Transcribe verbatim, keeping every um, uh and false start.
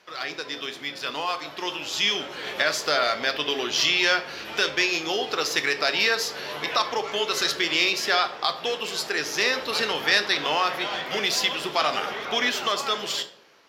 Ainda de dois mil e dezenove, introduziu esta metodologia também em outras secretarias e está propondo essa experiência a todos os trezentos e noventa e nove municípios do Paraná. Por isso nós estamos